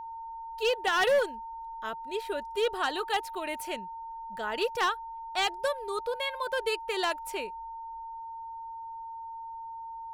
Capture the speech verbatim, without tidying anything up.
কি দারুণ! আপনি সত্যিই ভালো কাজ করেছেন। গাড়িটা একদম নতুনের মতো দেখতে লাগছে!